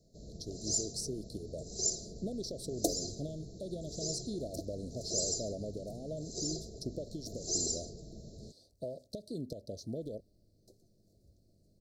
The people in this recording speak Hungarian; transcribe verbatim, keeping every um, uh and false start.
Segítők székében. Nem is a szóbeli, hanem egyenesen az írásbelin hasonlít el a magyar állam, így csupa kis betűvel. A tekintetes magyar